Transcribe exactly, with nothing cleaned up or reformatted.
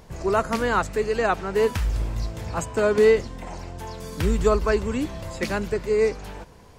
কোলাখামে আসতে গেলে আপনাদের আসতে হবে নিউ জলপাইগুড়ি, সেখান থেকে